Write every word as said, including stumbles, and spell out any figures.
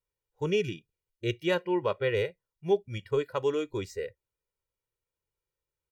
শুনিলি এতিয়া তোৰ বাপেৰে মোক মিঠৈ খাবলৈ কৈছে